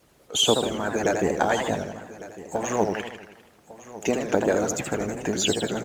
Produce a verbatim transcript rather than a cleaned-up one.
sobre madera de haya o roble. Tiene talladas diferentes